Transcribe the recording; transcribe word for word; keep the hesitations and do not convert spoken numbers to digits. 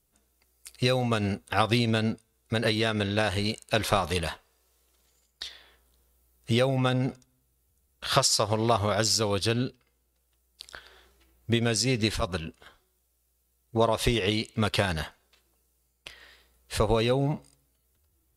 يوما عظيما من أيام الله الفاضلة، يوما خصه الله عز وجل بمزيد فضل ورفيع مكانة، فهو يوم